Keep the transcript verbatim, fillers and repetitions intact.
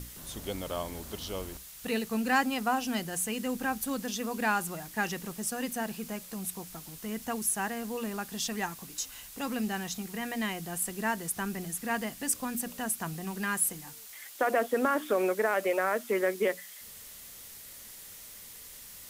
su generalno u državi. Prilikom gradnje važno je da se ide u pravcu održivog razvoja, kaže profesorica Arhitektonskog fakulteta u Sarajevu Lejla Kreševljaković. Problem današnjeg vremena je da se grade stambene zgrade bez koncepta stambenog naselja. Sada se masovno grade naselja gdje